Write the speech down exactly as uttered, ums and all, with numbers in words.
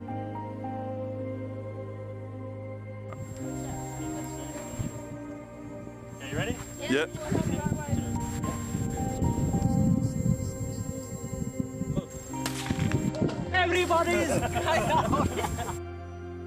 You ready? Yeah. Yep. Everybody is